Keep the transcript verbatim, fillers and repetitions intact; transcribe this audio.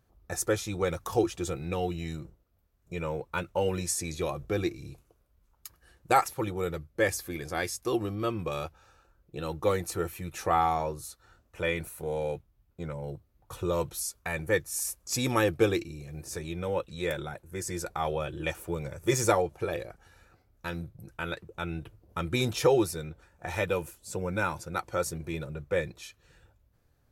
especially when a coach doesn't know you, you know, and only sees your ability, that's probably one of the best feelings. I still remember, you know, going to a few trials, playing for, you know, clubs, and they'd see my ability and say, you know what, yeah, like, this is our left winger, this is our player, and and and and being chosen ahead of someone else, and that person being on the bench,